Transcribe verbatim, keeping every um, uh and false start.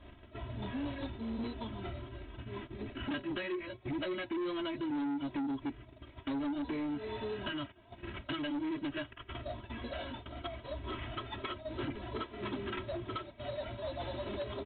At hintayin, hintayin natin yung ano ito, yung ating bukit. Hanggang ating, ano, hanggang uminit na siya.